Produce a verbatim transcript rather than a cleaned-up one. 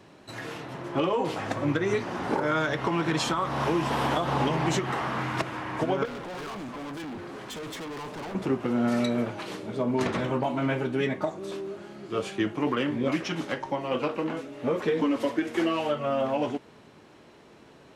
Hallo, André. Uh, ik kom naar Richard. Oh, ja, nog een bezoek. Kom maar binnen, kom maar binnen, kom maar binnen. Ik zou iets willen rondroepen. Uh, is dat mogelijk in verband met mijn verdwenen kat? Dat is geen probleem. Ja. Rietje, ik ga uh, zetten. Oké. Okay. Ik ga een papiertje halen en uh, alles op.